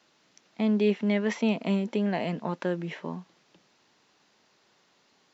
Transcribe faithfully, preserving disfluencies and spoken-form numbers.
and they've never seen anything like an otter before